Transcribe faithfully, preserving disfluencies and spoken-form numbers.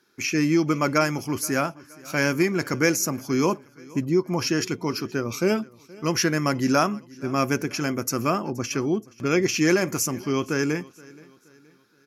שיהיו במגע עם אוכלוסייה, חייבים לקבל סמכויות, בדיוק כמו שיש לכל שוטר אחר, לא משנה מה גילם ומה הוותק שלהם בצבא או בשירות. ברגע שיהיה להם את הסמכויות האלה,